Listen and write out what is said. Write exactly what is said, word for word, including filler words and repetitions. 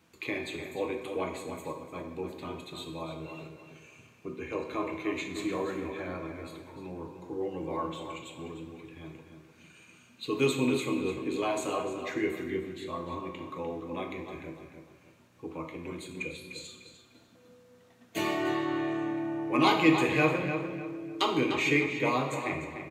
cancer, fought it twice, and fought back both times to survive it. With the health complications he already had, I guess the coronavirus was just more than we could handle. So this one is from the, his last album, The Tree of Forgiveness, ironically called When I Get to Heaven. Hope I can do it some justice. When I get to heaven, I'm going to shake God's hand.